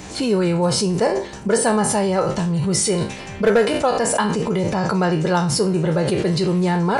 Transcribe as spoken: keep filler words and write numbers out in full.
V O A Washington, bersama saya Utami Husin. Berbagai protes anti kudeta kembali berlangsung di berbagai penjuru Myanmar